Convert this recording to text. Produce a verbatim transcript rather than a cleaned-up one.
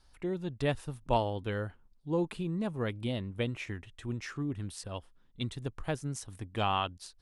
After the death of Balder, Loki never again ventured to intrude himself into the presence of the gods.